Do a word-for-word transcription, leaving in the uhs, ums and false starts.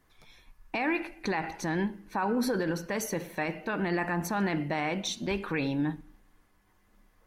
Eric Clapton fa uso dello stesso effetto nella canzone "Badge" dei Cream.